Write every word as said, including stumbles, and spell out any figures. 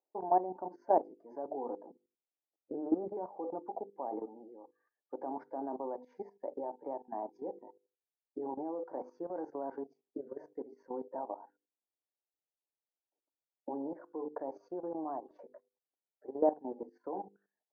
в маленьком садике за городом. И люди охотно покупали у нее, потому что она была чисто и опрятно одета и умела красиво разложить и выставить свой товар. У них был красивый мальчик, приятный лицом